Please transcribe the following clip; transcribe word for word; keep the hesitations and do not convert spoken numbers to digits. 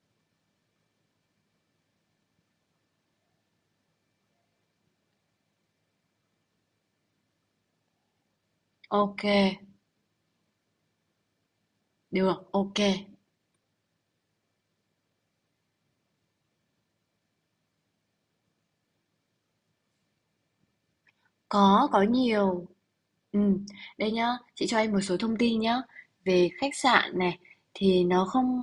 Ok, được, ok. Có, có nhiều. Ừm, đây nhá, chị cho em một số thông tin nhá. Về khách sạn này thì nó không